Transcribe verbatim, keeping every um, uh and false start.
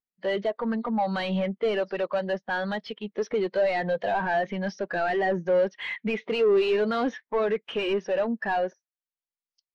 Entonces ya comen como maíz entero, pero cuando estaban más chiquitos que yo todavía no trabajaba, sí nos tocaba a las dos distribuirnos porque eso era un caos.